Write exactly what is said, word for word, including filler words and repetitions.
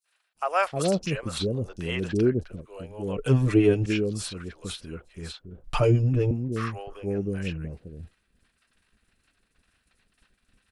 I left Mister Jameson on the day detective going over every inch of the circular staircase, pounding, probing and measuring.